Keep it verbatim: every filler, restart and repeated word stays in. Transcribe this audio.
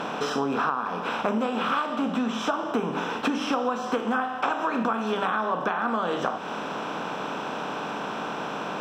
high. And they had to do something to show us that not everybody in Alabama is a